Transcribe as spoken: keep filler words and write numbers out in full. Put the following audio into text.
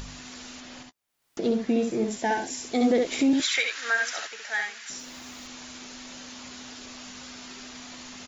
increase in stars and the three straight months of declines.